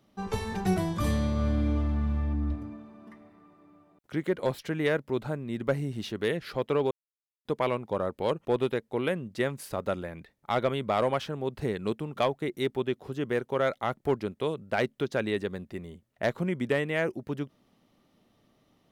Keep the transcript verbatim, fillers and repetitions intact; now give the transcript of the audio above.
Cricket অস্ট্রেলিয়ার প্রধান নির্বাহী হিসেবে সতেরো বছর পালন করার পর পদত্যাগ করলেন জেমস সাদারল্যান্ড। আগামী বারো মাসের মধ্যে নতুন কাউকে এ পদে খুঁজে বের করার আগ পর্যন্ত দায়িত্ব চালিয়ে যাবেন তিনি। এখনই বিদায় নেয়ার উপযুক্ত